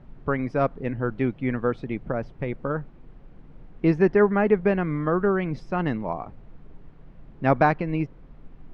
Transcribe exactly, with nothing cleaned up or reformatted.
brings up in her Duke University Press paper is that there might have been a murdering son-in-law. Now, back in these